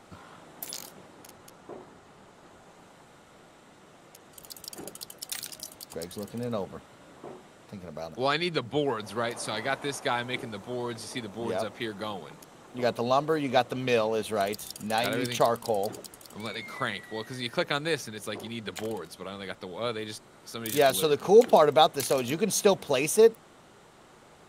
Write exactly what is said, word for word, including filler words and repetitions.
Greg's looking it over, thinking about it. Well, I need the boards, right? So I got this guy making the boards. You see the boards yep. up here going. You got the lumber. You got the mill is right. Now got you need charcoal. I'm letting it crank. Well, because you click on this and it's like you need the boards, but I only got the. Oh, they just somebody. Just yeah. Delivered. So the cool part about this though is you can still place it.